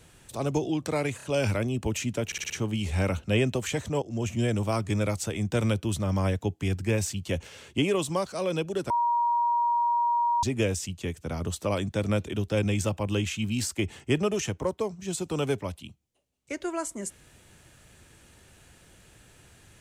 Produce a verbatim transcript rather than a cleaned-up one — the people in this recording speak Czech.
A nebo ultrarychlé hraní počítačových her. Nejen to všechno umožňuje nová generace internetu známá jako pět G sítě. Její rozmach ale nebude tak čtyři G sítě, která dostala internet i do té nejzapadlejší výsky. Jednoduše proto, že se to nevyplatí. Je to vlastně